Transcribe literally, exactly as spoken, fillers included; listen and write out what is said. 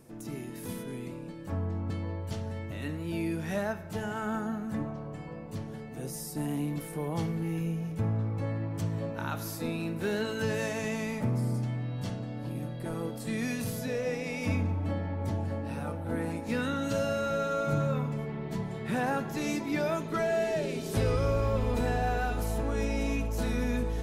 Free, and you have done the same for me. I've seen the lengths you go to say how great your love, how deep your grace. Oh,